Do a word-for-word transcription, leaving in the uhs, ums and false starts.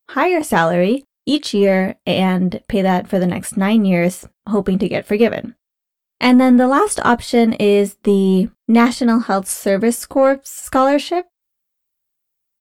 higher salary each year and pay that for the next nine years, hoping to get forgiven. And then the last option is the National Health Service Corps scholarship.